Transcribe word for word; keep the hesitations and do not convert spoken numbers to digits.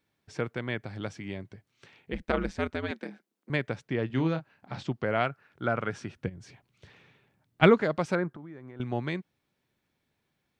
Establecerte metas es la siguiente. Establecerte metas, metas te ayuda a superar la resistencia. Algo que va a pasar en tu vida en el momento